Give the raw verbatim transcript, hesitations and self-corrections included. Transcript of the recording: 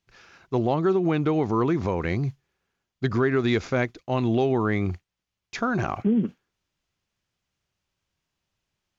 The longer the window of early voting, the greater the effect on lowering turnout. Hmm.